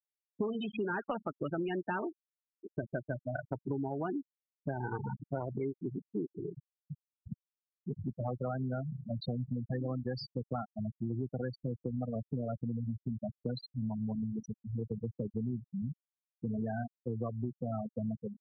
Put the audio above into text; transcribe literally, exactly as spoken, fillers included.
condicionat pels factors ambientals que, que, que, que, que promouen que, que el risc existi. I per altra banda, el segon comentari llavors és que, clar, en l'ecologia terrestre té una relació de les mínimes contactes amb el món de l'indústria dels Estats Units, no? I allà és obvi que el tema que